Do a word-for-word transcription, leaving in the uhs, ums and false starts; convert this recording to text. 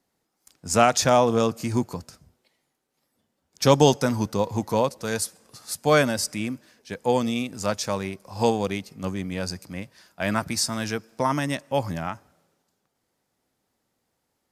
začal veľký hukot. Čo bol ten hukot? To je spojené s tým, že oni začali hovoriť novými jazykmi a je napísané, že plamene ohňa